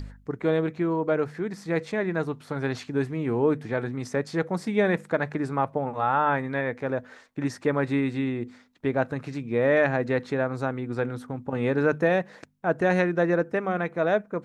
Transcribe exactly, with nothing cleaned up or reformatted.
Porque eu lembro que o Battlefield você já tinha ali nas opções, acho que dois mil e oito, já dois mil e sete, você já conseguia, né, ficar naqueles mapas online, né, aquela, aquele esquema de, de, de pegar tanque de guerra, de atirar nos amigos ali, nos companheiros, até, até a realidade era até maior naquela época,